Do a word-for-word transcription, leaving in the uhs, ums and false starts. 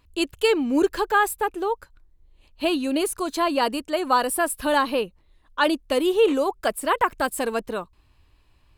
इतके मूर्ख का असतात लोक? हे युनेस्कोच्या यादीतले वारसा स्थळ आहे आणि तरीही लोक कचरा टाकतात सर्वत्र.